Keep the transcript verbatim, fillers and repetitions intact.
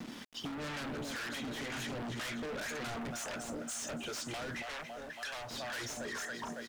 Human and associational microeconomic senses such as marginal cost prices.